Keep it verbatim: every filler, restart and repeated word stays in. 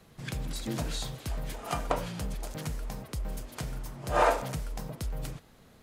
Let's do this.